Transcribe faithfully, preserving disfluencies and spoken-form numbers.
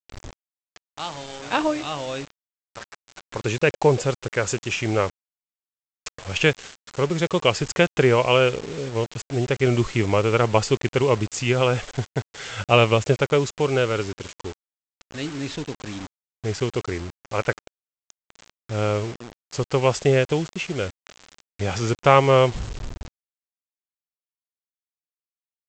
Ahoj. Ahoj. Ahoj. Protože to je koncert, tak já se těším na ještě, skoro bych řekl klasické trio, ale ono to není tak jednoduchý. Máte teda basu, kytaru a bicí, ale, ale vlastně v takové úsporné verzi trošku. Ne, nejsou to Cream. Nejsou to Cream, ale tak co to vlastně je, to uslyšíme. Já se zeptám,